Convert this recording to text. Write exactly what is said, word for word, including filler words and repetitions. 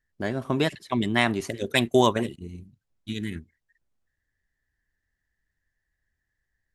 Đấy, còn không biết là trong miền Nam thì sẽ nấu canh cua với lại như thế nào.